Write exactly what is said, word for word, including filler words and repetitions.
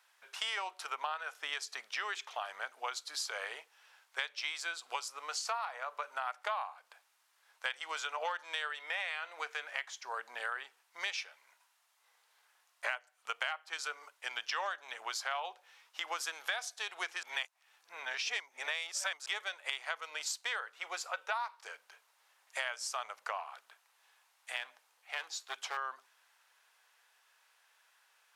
appealed to the monotheistic Jewish climate was to say that Jesus was the Messiah but not God, that he was an ordinary man with an extraordinary mission. At the baptism in the Jordan, it was held, he was invested with his name, given a heavenly spirit. He was adopted as Son of God, and hence the term